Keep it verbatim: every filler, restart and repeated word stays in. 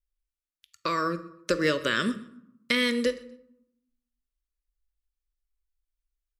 are the real them. And